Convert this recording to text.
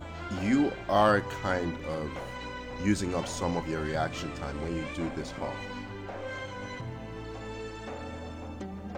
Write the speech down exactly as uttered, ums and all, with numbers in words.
You are kind of using up some of your reaction time when you do this haul.